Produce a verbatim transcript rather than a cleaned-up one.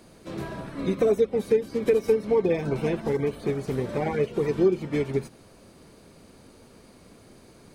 E trazer conceitos interessantes modernos, né, de pagamento de serviços ambientais, corredores de biodiversidade.